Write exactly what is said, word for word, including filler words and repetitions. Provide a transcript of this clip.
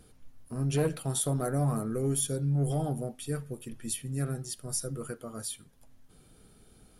Angel transforme alors un Lawson mourant en vampire pour qu'il puisse finir l'indispensable réparation.